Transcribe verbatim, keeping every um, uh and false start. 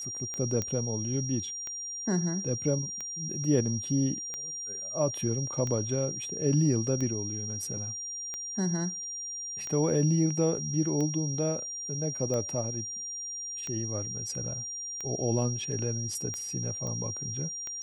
sıklıkta deprem oluyor? Bir, Hı hı. deprem diyelim ki atıyorum kabaca işte elli yılda bir oluyor mesela. Hı hı. İşte o elli yılda bir olduğunda ne kadar tahrip şeyi var mesela. O olan şeylerin istatistiğine falan bakınca.